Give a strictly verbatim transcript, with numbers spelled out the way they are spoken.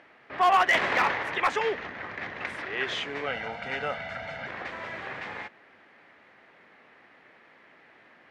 パワーでやっつけましょう。青春は余計だ。